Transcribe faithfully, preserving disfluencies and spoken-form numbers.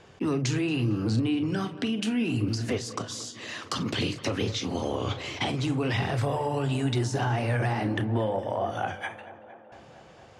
Your dreams need not be dreams, Viscus. Complete the ritual, and you will have all you desire and more.